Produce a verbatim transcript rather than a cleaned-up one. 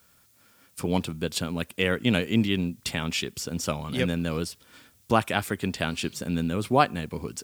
for want of a better term, like air, you know, Indian townships and so on. Yep. And then there was black African townships, and then there was white neighborhoods.